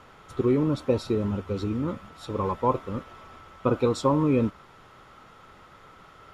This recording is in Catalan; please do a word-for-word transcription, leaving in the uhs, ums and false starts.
Construir una espècie de marquesina sobre la porta perquè el sol no hi entri.